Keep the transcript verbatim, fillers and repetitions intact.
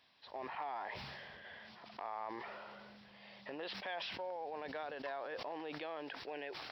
on high. Um, and this past fall when I got it out, it only gunned when it